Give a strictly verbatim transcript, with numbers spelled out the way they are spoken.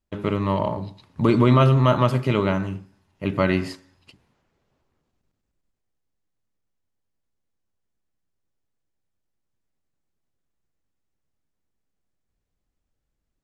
pero no. Voy, voy más, más, más a que lo gane el París.